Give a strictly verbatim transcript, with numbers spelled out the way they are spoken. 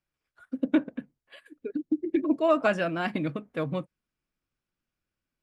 ドリンク効果じゃないのって思っ